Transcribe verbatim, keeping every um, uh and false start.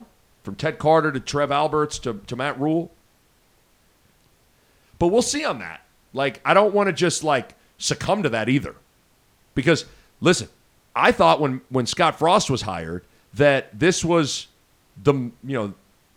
from Ted Carter to Trev Alberts to, to Matt Rule. But we'll see on that. Like, I don't want to just, like, succumb to that either. Because, listen, I thought when, when Scott Frost was hired that this was the, you know,